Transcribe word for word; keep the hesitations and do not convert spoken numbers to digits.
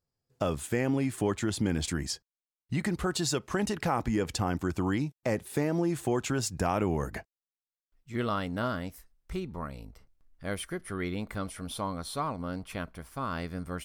of Family Fortress Ministries. You can purchase a printed copy of Time for Three at family fortress dot org. July ninth, Pea-brained. Our scripture reading comes from Song of Solomon, chapter five, and verse